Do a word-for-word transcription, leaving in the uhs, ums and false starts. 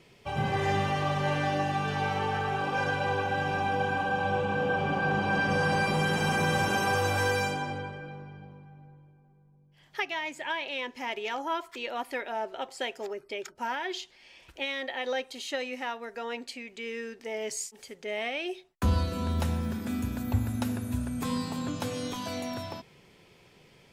Hi guys, I am Patty Elhoff, the author of Upcycle with Decoupage, and I'd like to show you how we're going to do this today.